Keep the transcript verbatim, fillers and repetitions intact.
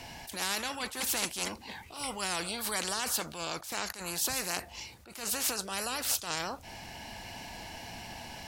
Now, I know what you're thinking. Oh, well, you've read lots of books. How can you say that? Because this is my lifestyle.